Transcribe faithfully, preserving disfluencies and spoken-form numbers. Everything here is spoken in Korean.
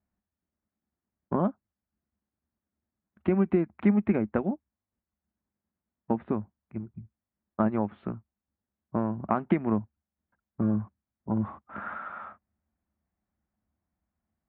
어? 깨물대, 깨물대가 있다고? 없어. 깨물대. 아니, 없어. 어, 안 깨물어. 어, 어.